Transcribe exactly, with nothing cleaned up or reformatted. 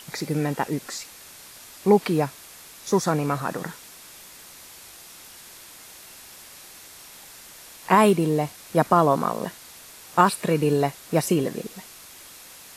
kaksikymmentäyksi. Lukija Susani Mahadura. Äidille ja Palomalle, Astridille ja Silville.